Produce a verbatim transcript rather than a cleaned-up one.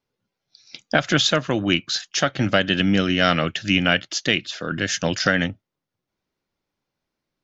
After several weeks, Chuck invited Emiliano to the United States for additional training.